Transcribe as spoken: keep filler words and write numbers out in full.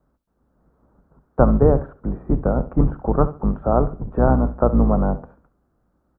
També explicita quins corresponsals ja han estat nomenats.